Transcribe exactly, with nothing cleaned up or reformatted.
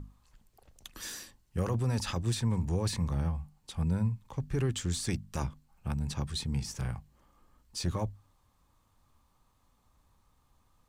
여러분의 자부심은 무엇인가요? 저는 커피를 줄 수 있다 라는 자부심이 있어요. 직업,